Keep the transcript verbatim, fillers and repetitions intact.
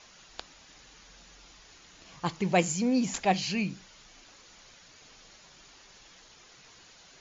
а ты возьми скажи